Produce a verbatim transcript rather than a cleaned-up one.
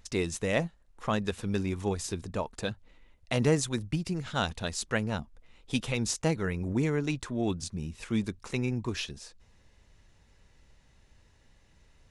"Is there?" cried the familiar voice of the doctor, and as with beating heart I sprang up, he came staggering wearily towards me through the clinging bushes.